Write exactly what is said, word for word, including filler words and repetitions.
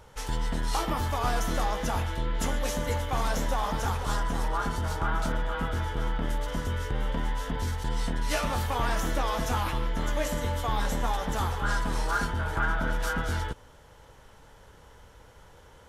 I'm a fire starter, twisted fire starter. You're the fire starter, twisted fire starter.